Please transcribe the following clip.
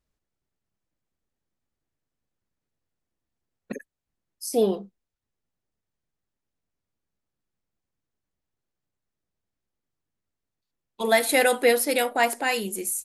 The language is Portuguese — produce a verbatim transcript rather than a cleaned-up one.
Sim. O leste europeu seriam quais países?